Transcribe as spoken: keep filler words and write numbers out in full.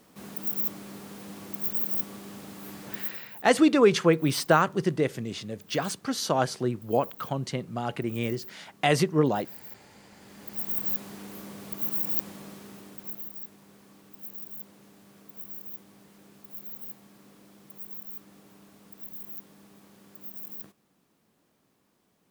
As we do each week, we start with a definition of just precisely what content marketing is as it relates.